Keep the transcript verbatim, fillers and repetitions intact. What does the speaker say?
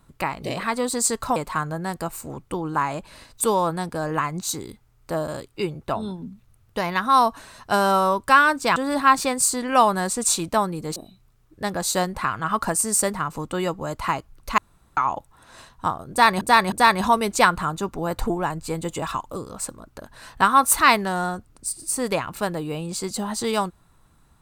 概念，它就是是控血糖的那个幅度来做那个燃脂的运动。嗯，对，然后呃，刚刚讲就是他先吃肉呢，是启动你的那个升糖，然后可是升糖幅度又不会太太高。哦，这样你这样你这样你后面降糖就不会突然间就觉得好饿什么的。然后菜呢是两份的原因是，就它是用